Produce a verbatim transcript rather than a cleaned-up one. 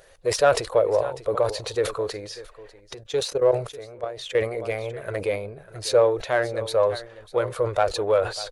They started quite well, but got into difficulties, did just the wrong thing by straining again and again, and so, tiring themselves, went from bad to worse.